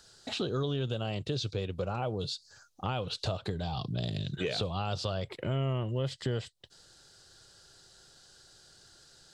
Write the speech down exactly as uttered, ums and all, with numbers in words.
actually earlier than I anticipated, but I was I was tuckered out, man. Yeah. So I was like, uh, let's just